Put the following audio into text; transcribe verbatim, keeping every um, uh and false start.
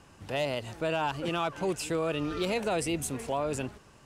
Bad, but uh, you know, I pulled through it, and you have those ebbs and flows, and